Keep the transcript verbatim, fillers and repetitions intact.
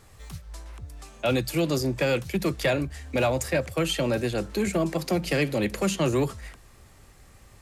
On est toujours dans une période plutôt calme, mais la rentrée approche et on a déjà deux jeux importants qui arrivent dans les prochains jours.